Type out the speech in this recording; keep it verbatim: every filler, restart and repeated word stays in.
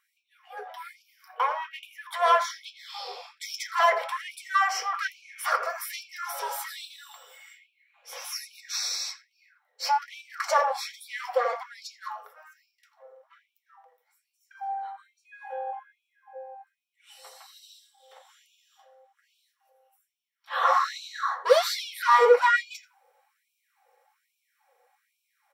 Aa, bir gürültü var şurada. Düştü galiba, gürültü var şurada. Saklanın ya, ses duyuyor. Ses duyuyor. Şimdi ben yakacağım yeşil rüzgar geldi mi acaba? Yeşil rüzgar geldi.